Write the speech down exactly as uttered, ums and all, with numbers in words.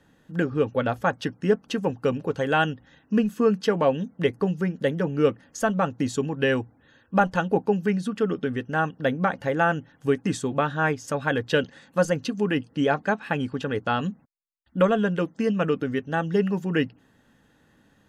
Được hưởng quả đá phạt trực tiếp trước vòng cấm của Thái Lan, Minh Phương treo bóng để Công Vinh đánh đầu ngược, san bằng tỷ số một đều. Bàn thắng của Công Vinh giúp cho đội tuyển Việt Nam đánh bại Thái Lan với tỷ số ba hai sau hai lượt trận và giành chức vô địch kỳ a ép ép Cup hai nghìn không trăm lẻ tám. Đó là lần đầu tiên mà đội tuyển Việt Nam lên ngôi vô địch.